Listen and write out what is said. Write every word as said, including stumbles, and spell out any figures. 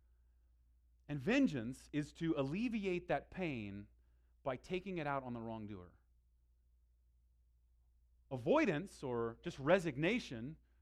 And vengeance is to alleviate that pain by taking it out on the wrongdoer. Avoidance, or just resignation,